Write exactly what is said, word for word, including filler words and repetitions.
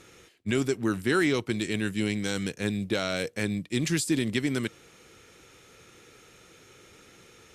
know that we're very open to interviewing them and uh, and interested in giving them a